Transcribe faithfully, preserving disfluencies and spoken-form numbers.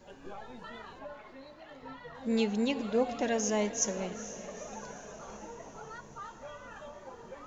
дневник доктора зайцевой